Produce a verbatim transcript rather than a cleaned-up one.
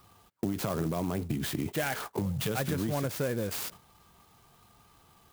Who are we talking about? Mike Busey. Jack, who just I just recent- want to say this.